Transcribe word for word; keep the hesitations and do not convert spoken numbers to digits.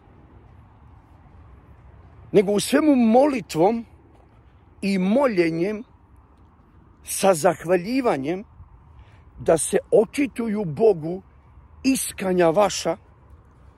nego u svemu molitvom i moljenjem sa zahvaljivanjem da se očituju Bogu iskanja vaša